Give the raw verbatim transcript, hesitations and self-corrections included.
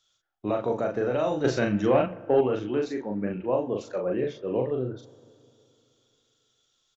La cocatedral de Sant Joan fou l'església conventual dels Cavallers de l'Orde de Sant Joan.